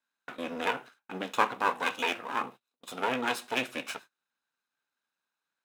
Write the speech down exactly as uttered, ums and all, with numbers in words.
in there, and we'll talk about that later on. It's a very nice play feature.